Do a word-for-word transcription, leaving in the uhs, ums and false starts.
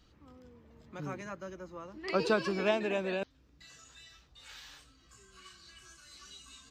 मैं खा के दादा कितना स्वाद है। अच्छा अच्छा रहने दे रहने दे।